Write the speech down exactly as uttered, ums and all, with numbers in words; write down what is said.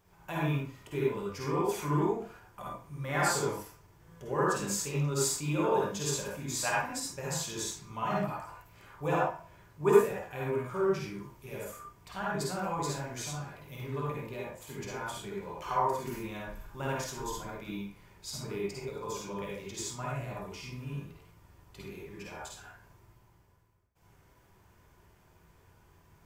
I mean, to be able to drill through a massive boards and stainless steel in just a few seconds, that's just mind-boggling. Well, with that, I would encourage you, if time is not always on your side, and you're looking to get through jobs to be able to power through the end, Lennox Tools might be somebody to take a closer look at. You just might have what you need to get your jobs done.